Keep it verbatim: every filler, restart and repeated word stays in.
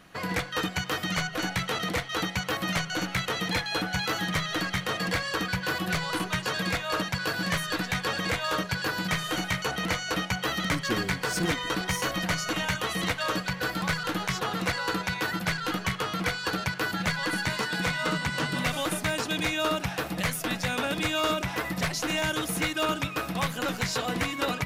بیار اسم جمع بیار جشن عروسی دار می آخر آخر شادی دار